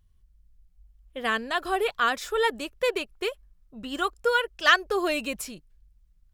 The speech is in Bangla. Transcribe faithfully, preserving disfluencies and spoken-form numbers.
রান্নাঘরে আরশোলা দেখতে দেখতে বিরক্ত আর ক্লান্ত হয়ে গেছি।